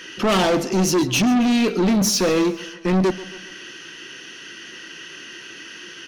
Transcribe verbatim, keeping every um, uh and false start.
Pride is Julie Lindsay and the